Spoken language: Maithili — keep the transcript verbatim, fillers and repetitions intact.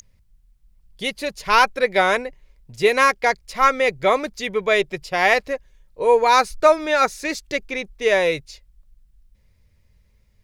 किछु छात्रगण जेना कक्षामे गम चिबबैत छथि ओ वास्तवमे अशिष्ट कृत्य अछि।